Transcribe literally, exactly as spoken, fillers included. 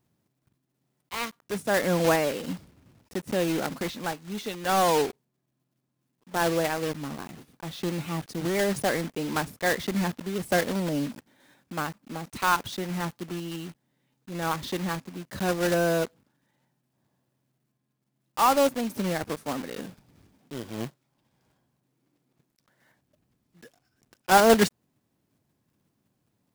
act a certain way to tell you I'm Christian. Like, you should know by the way I live my life. I shouldn't have to wear a certain thing. My skirt shouldn't have to be a certain length. My my top shouldn't have to be, you know, I shouldn't have to be covered up. All those things to me are performative. Mm-hmm. I understand.